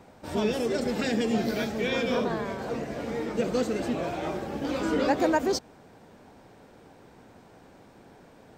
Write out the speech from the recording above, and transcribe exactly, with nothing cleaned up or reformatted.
لكن ما فيش